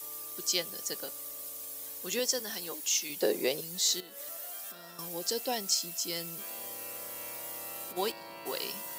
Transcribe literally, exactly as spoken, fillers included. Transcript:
不见了。这个我觉得真的很有趣的原因是，嗯、呃，我这段期间我以为